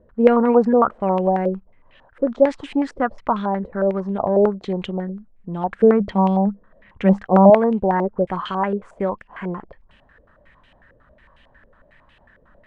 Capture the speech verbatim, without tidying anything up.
The owner was not far away, for just a few steps behind her was an old gentleman, not very tall, dressed all in black with a high silk hat.